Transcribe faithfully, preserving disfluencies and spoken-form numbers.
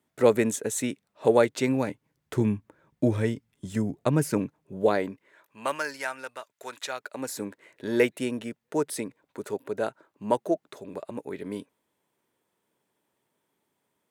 Province ꯑꯁꯤ ꯍꯋꯥꯏ ꯆꯦꯡꯋꯥꯏ, ꯊꯨꯝ, ꯎꯍꯩ, ꯌꯨ, ꯑꯃꯁꯨꯡ ꯋꯥꯏꯟ, ꯃꯃꯜ ꯌꯥꯝꯂꯕ ꯀꯣꯟꯆꯥꯛ ꯑꯃꯁꯨꯡ ꯂꯩꯇꯦꯡꯒꯤ ꯄꯣꯠꯁꯤꯡ ꯄꯨꯊꯣꯛꯄꯗ ꯃꯀꯣꯛ ꯊꯣꯡꯕ ꯑꯃ ꯑꯣꯏꯔꯝꯃꯤ꯫